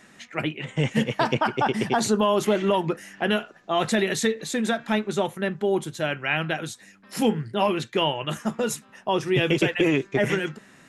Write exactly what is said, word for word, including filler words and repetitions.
straight as the miles went along. But and uh, I'll tell you, as soon, as soon as that paint was off and then boards were turned round, that was, boom, I was gone. I was I was re-overtaken. Everyone